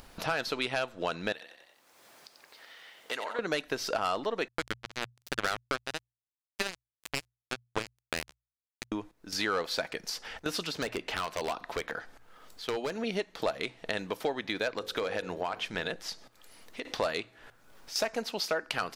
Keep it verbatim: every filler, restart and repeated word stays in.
time, so we have one minute. In order to make this uh, a little bit quicker, around for a minute, zero seconds. This will just make it count a lot quicker. So when we hit play, and before we do that, let's go ahead and watch minutes. Hit play. Seconds will start counting.